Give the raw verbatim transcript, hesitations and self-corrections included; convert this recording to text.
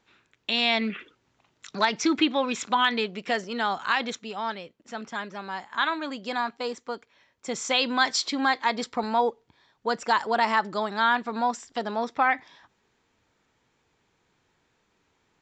And like two people responded because, you know, I just be on it sometimes on my, I don't really get on Facebook to say much, too much. I just promote what's got, what I have going on for most, for the most part.